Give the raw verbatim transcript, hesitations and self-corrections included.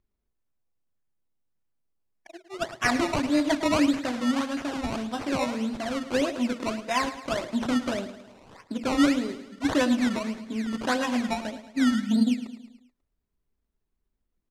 عندك أجهزة كده بيستخدموها مثلا البشرة ومش عارف ايه، بترجعك انسان تاني، بتعمل بشرة جديدة، مش بتصلح البشرة.